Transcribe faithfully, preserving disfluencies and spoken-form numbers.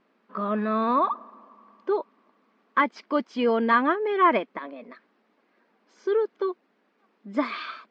かなとあちこちを眺められたげな。すると、ざーっ